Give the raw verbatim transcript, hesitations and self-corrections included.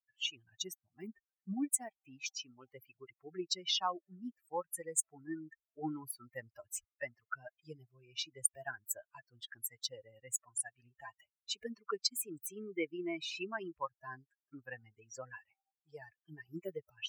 Și în acest moment, mulți artiști și multe figuri publice și-au unit forțele spunând unu suntem toți, pentru că e nevoie și de speranță atunci când se cere responsabilitate și pentru că ce simțim devine și mai important în vreme de izolare. Iar înainte de Paște,